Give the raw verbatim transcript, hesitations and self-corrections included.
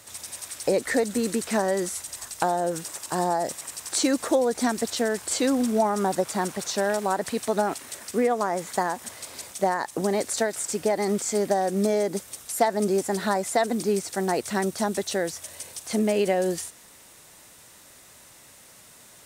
It could be because of uh, too cool a temperature, too warm of a temperature. A lot of people don't realize that, that when it starts to get into the mid seventies and high seventies for nighttime temperatures, tomatoes